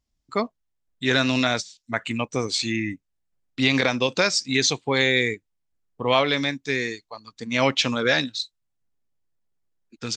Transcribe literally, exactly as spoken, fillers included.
y eran unas maquinotas así bien grandotas y eso fue probablemente cuando tenía ocho o nueve años. Entonces